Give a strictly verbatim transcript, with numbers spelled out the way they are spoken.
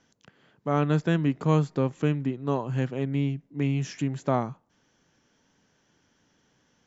but I understand because the film did not have any mainstream star